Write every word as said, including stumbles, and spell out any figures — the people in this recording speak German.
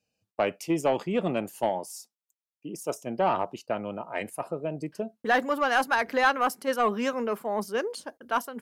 Bei thesaurierenden Fonds, wie ist das denn da? Habe ich da nur eine einfache Rendite? Vielleicht muss man erstmal erklären, was thesaurierende Fonds sind. Das sind